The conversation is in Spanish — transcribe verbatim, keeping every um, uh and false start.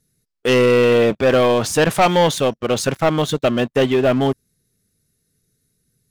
Eh, pero ser famoso, pero ser famoso también te ayuda mucho